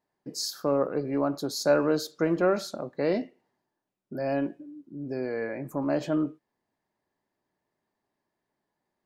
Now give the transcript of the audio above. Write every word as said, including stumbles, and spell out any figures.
It's for if you want to service printers, okay, then the information